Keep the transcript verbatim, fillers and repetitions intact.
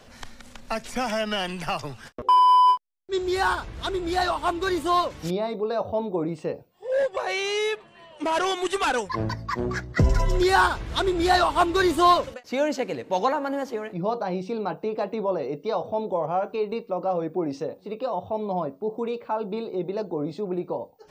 अच्छा है मैं अंधा हूं আমি মিয়া আমি মিয়াই অসম কৰিছো মিয়াই বলে অসম কৰিছে ও ভাই মারো মুজি মারো মিয়া আমি মিয়াই অসম কৰিছো চিঞৰিছে কেলে পগলা মানুহে চিঞৰে ইহত আহিছিল মাটি কাটি বলে এতিয়া অসম গঢ়াৰ ক্ৰেডিট লগা হৈ পৰিছে সিকে অসম নহয় পুখুৰী খাল বিল এবিলাক গঢ়িছো বুলি ক